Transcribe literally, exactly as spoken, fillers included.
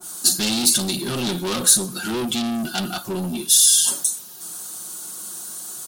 is based on the early works of Herodotus and Apollonius.